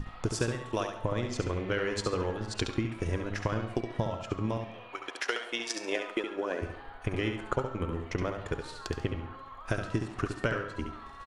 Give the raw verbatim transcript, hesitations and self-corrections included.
The Senate likewise, among various other honours, decreed for him a triumphal march of the march with the trophies in the Appian Way, and gave the cognomen of Germanicus to him and his prosperity,